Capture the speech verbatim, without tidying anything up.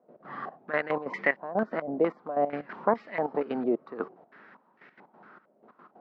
My name is Stefanus and this is my first entry in YouTube.